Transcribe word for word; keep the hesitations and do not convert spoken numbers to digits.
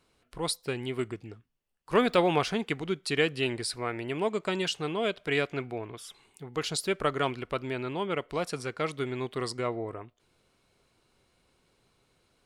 просто невыгодно. Кроме того, мошенники будут терять деньги с вами. Немного, конечно, но это приятный бонус. В большинстве программ для подмены номера платят за каждую минуту разговора.